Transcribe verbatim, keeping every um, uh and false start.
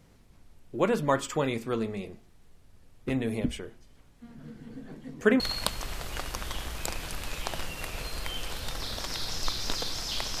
What does March twentieth really mean in New Hampshire? Pretty much.